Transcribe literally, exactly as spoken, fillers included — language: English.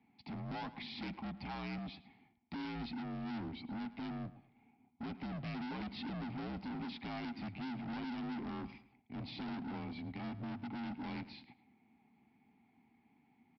to mark sacred times, days, and years. Let them, let them be lights in the vault of the sky to give light on the earth. And so it was, and God made the great lights.